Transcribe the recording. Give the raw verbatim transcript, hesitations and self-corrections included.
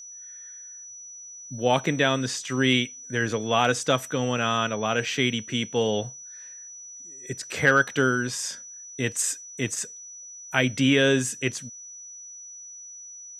walking down the street. There's a lot of stuff going on, a lot of shady people. It's characters. It's it's ideas. It's